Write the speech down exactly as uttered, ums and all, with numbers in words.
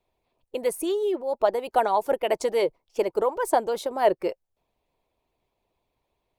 இந்த சிஇஓ பதவிக்கான ஆஃபர் கிடைச்சது எனக்கு ரொம்ப சந்தோஷமா இருக்கு.